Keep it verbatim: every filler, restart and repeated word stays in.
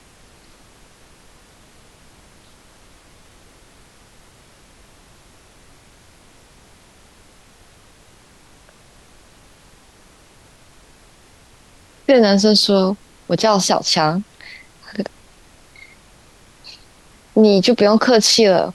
这个男生说：“我叫小强，你就不用客气了，